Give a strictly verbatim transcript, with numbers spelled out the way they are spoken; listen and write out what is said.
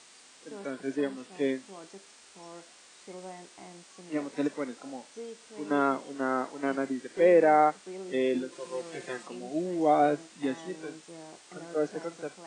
Entonces digamos que digamos que le pones como una, una, una nariz de pera, eh, los ojos que sean como uvas y así, entonces con todo este concepto